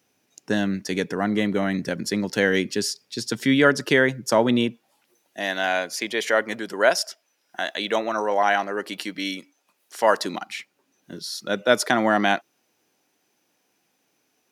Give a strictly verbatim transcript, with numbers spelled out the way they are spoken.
them to get the run game going. Devin Singletary, just just a few yards of carry. That's all we need. And uh, C J Stroud can do the rest. Uh, you don't want to rely on the rookie Q B far too much. That, that's kind of where I'm at.